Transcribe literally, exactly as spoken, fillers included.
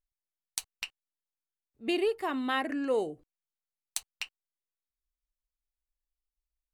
Birika mar lowo.